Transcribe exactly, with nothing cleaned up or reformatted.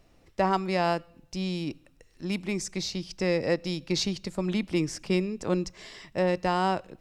Da haben wir die Lieblingsgeschichte, äh, die Geschichte vom Lieblingskind und äh, da